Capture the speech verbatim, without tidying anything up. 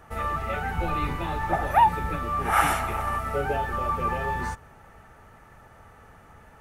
Everybody in college football has September fourteenth game. No doubt about that. That was